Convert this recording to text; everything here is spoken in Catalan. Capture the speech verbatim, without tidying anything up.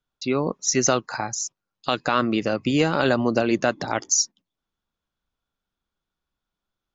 si és el cas, el canvi de via a la modalitat Arts.